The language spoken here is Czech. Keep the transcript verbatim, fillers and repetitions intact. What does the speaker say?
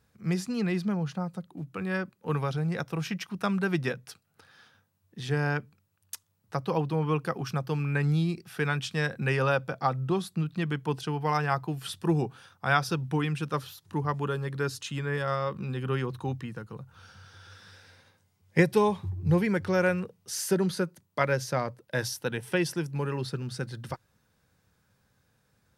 My z ní nejsme možná tak úplně odvařeni a trošičku tam jde vidět, že tato automobilka už na tom není finančně nejlépe a dost nutně by potřebovala nějakou vzpruhu. A já se bojím, že ta vzpruha bude někde z Číny a někdo ji odkoupí takhle. Je to nový McLaren sedm set padesát S, tedy facelift modelu sedm set dva.